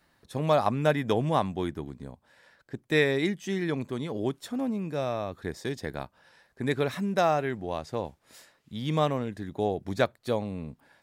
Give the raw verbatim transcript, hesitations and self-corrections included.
정말 앞날이 너무 안 보이더군요. 그때 일주일 용돈이 오천 원인가 그랬어요, 제가. 근데 그걸 한 달을 모아서 이만 원을 들고 무작정